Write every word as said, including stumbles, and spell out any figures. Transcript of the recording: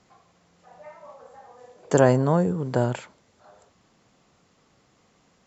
тройной удар